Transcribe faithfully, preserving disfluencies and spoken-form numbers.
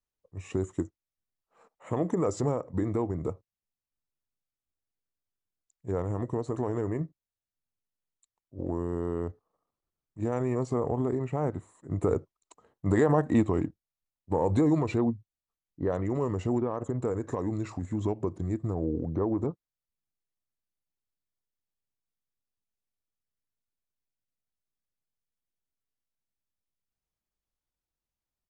مش شايف كده. احنا ممكن نقسمها بين ده وبين ده. يعني احنا ممكن مثلا نطلع هنا يومين، و يعني مثلا ولا ايه، مش عارف انت انت جاي معاك ايه طيب. نقضيها يوم مشاوي. يعني يوم المشاوي ده، عارف انت، هنطلع يوم نشوي فيه وظبط دنيتنا والجو ده.